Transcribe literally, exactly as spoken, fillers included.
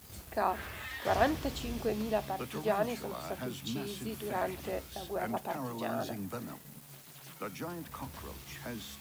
quarantacinquemila partigiani sono stati uccisi durante la guerra partigiana.